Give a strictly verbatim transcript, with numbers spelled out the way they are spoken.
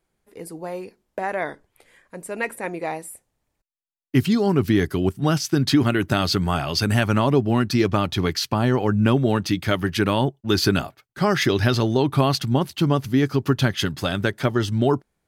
is way better. Until next time, you guys. If you own a vehicle with less than two hundred thousand miles and have an auto warranty about to expire or no warranty coverage at all, listen up. CarShield has a low-cost month-to-month vehicle protection plan that covers more